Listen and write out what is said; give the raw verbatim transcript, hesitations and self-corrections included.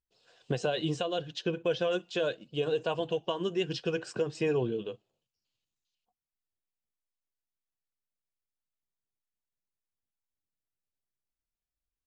Mesela insanlar hıçkırık başardıkça yan- etrafına toplandı diye hıçkırık kıskanıp sinir oluyordu.